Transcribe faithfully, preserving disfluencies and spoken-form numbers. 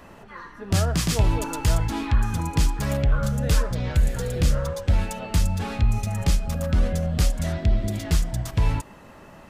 进门右侧手边，内置手边这个进门。